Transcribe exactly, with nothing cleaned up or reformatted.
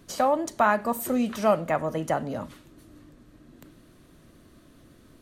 Llond bag o ffrwydron gafodd ei danio.